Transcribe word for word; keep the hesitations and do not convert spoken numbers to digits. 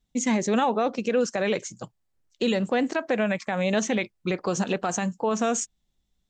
Dice, es un abogado que quiere buscar el éxito y lo encuentra, pero en el camino se le, le, cosa- le pasan cosas